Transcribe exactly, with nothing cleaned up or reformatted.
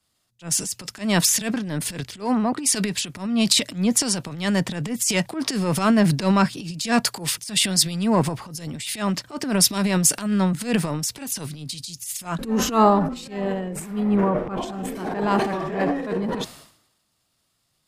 Podczas spotkania w Srebrnym Firtlu mogli sobie przypomnieć nieco zapomniane tradycje kultywowane w domach ich dziadków, co się zmieniło w obchodzeniu świąt. O tym rozmawiam z Anną Wyrwą z Pracowni Dziedzictwa. Dużo się zmieniło, patrząc na te lata, które pewnie też